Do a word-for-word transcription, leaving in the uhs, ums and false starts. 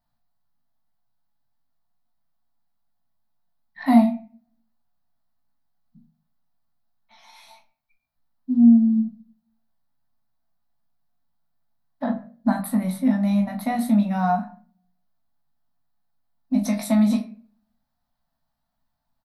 はい。うん。あ、夏ですよね。夏休みがめちゃくちゃ短い。